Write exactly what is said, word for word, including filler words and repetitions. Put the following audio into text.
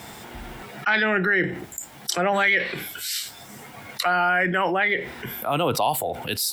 I don't agree. I don't like it. I don't like it. Oh, no, it's awful. It's